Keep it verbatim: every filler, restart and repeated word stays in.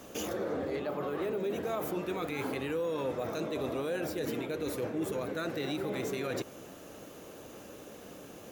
Eh, la portabilidad numérica fue un tema que generó bastante controversia, el sindicato se opuso bastante, dijo que se iba a